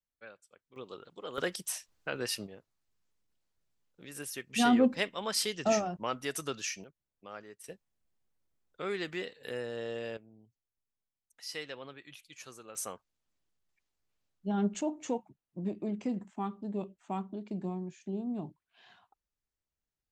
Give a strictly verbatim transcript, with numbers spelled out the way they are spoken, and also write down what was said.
Berat bak buralara. Buralara git kardeşim ya. Vizesi yok, bir şey Ya yok. bu Hem ama şey de düşün. evet. Maddiyatı da düşünüp maliyeti. Öyle bir eee, şeyle bana bir ilk üç hazırlasan. Yani çok çok bir ülke farklı gö- farklı ülke görmüşlüğüm yok.